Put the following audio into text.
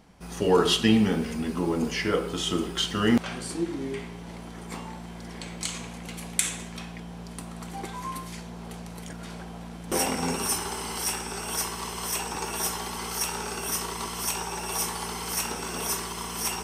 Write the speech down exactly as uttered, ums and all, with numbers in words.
for a steam engine to go in the ship. This is extreme.